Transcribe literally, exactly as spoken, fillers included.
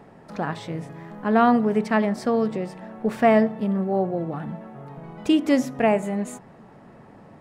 clashes, along with Italian soldiers who fell in World War One. Tito's presence